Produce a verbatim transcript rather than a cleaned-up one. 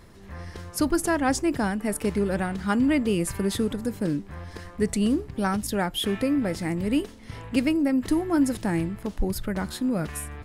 Superstar Rajinikanth has scheduled around one hundred days for the shoot of the film. The team plans to wrap shooting by January, giving them two months of time for post-production works.